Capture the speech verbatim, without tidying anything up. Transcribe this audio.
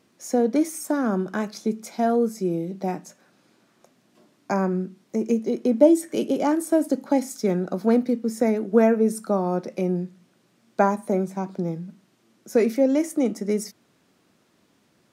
So this psalm actually tells you that um, it, it, it basically it answers the question of when people say, where is God in bad things happening? So if you're listening to this,